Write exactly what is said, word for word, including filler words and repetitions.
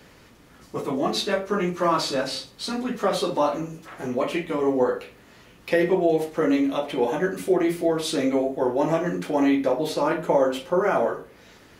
With a one-step printing process, simply press a button and watch it go to work. Capable of printing up to one hundred forty-four single or one hundred twenty double-sided cards per hour,